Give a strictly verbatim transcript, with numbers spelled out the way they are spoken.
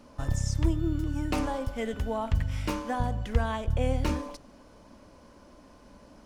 Swing your light-headed walk, the dry air